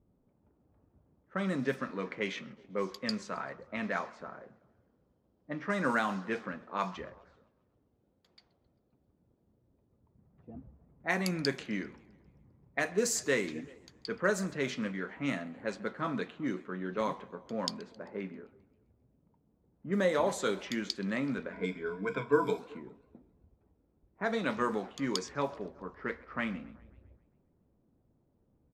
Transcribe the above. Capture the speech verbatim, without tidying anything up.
Train in different locations, both inside and outside, and train around different objects. Jim? Adding the cue. At this stage, the presentation of your hand has become the cue for your dog to perform this behavior. You may also choose to name the behavior with a verbal cue. Having a verbal cue is helpful for trick training.